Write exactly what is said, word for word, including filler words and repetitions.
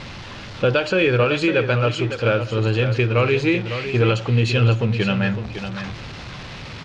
La taxa d'hidròlisi depèn dels substrats, dels agents d'hidròlisi i de les condicions de funcionament.